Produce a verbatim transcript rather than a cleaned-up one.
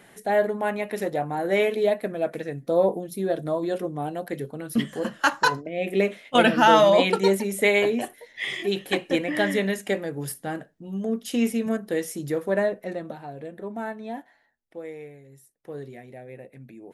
Esta de Rumania que se llama Delia, que me la presentó un cibernovio rumano que yo conocí por Omegle Por en el dos Jao. mil dieciséis y que tiene canciones que me gustan muchísimo. Entonces, si yo fuera el el embajador en Rumania, pues podría ir a ver en vivo.